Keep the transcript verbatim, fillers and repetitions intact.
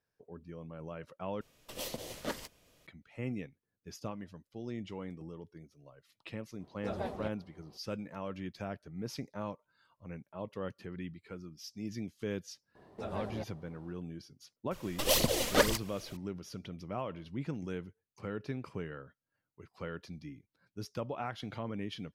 ordeal in my life. Allergy companion. They stopped me from fully enjoying the little things in life. Canceling plans with friends because of sudden allergy attack, to missing out on an outdoor activity because of the sneezing fits. Allergies have been a real nuisance. Luckily, for those of us who live with symptoms of allergies, we can live Claritin Clear with Claritin D. This double action combination of